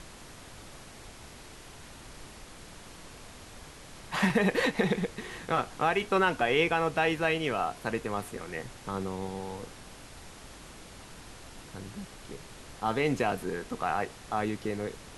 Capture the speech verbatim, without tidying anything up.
まあ、割となんか映画の題材にはされてますよね。あのー、なんだっけ、アベンジャーズとかああいう系の